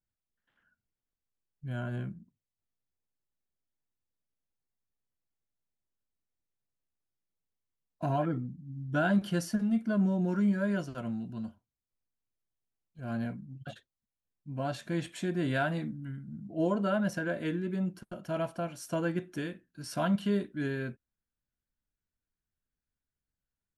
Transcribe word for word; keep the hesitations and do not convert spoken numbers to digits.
Yani abi ben kesinlikle Mo- Mourinho'ya yazarım bunu. Yani baş- başka hiçbir şey değil. Yani orada mesela elli bin ta- taraftar stada gitti. Sanki e,